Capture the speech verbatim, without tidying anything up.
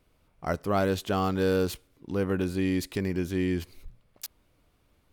arthritis, jaundice, liver disease, kidney disease.